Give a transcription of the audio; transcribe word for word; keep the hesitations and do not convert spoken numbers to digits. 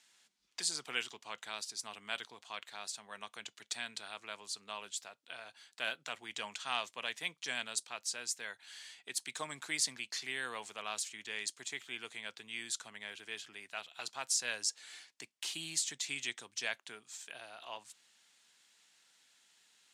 This is a political podcast. It's not a medical podcast, and we're not going to pretend to have levels of knowledge that uh, that that we don't have. But I think, Jen, as Pat says there, it's become increasingly clear over the last few days, particularly looking at the news coming out of Italy, that, as Pat says, the key strategic objective uh, of